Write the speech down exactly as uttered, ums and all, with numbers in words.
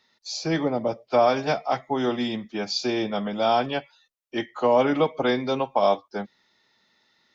Segue una battaglia a cui Olimpia, Sena, Melania e Corilo prendono parte.